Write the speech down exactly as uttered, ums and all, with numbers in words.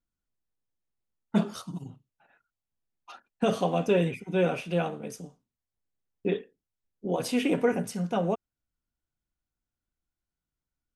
好，好吧，对，你说对了，是这样的，没错。对，我其实也不是很清楚，但我